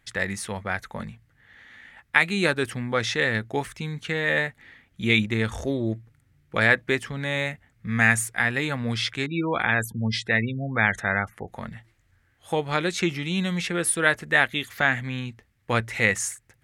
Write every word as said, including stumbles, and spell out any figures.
مشتری صحبت کنیم. اگه یادتون باشه گفتیم که یه ایده خوب باید بتونه مسئله یا مشکلی رو از مشتریمون برطرف بکنه. خب حالا چجوری اینو میشه به صورت دقیق فهمید؟ با تست.